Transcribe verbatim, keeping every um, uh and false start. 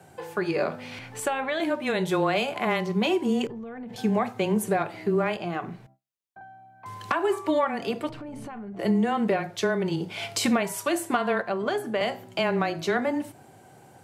for you. So I really hope you enjoy and maybe learn a few more things about who I am. I was born on April twenty-seventh in Nuremberg, Germany, to my Swiss mother Elizabeth and my German